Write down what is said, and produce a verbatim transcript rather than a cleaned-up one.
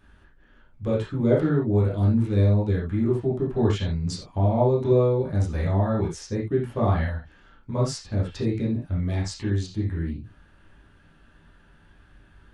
But whoever would unveil their beautiful proportions, all aglow as they are with sacred fire, must have taken a master's degree.